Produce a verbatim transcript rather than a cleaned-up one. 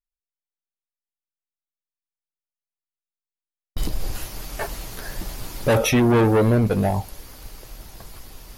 But you will remember now.